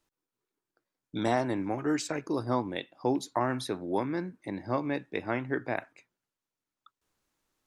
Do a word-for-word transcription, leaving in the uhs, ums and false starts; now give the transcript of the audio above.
Man in motorcycle helmet holds arms of woman in helmet behind her back.